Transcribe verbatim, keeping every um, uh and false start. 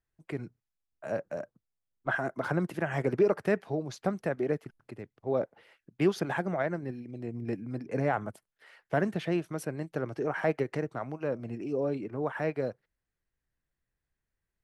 ممكن آه، آه، ما ح- ما خلينا متفقين على حاجه، اللي بيقرا كتاب هو مستمتع بقراءه الكتاب، هو بيوصل لحاجه معينه من ال من ال من, ال من القرايه عامه. فهل انت شايف مثلا ان انت لما تقرا حاجه كانت معموله من الاي اي اللي هو حاجه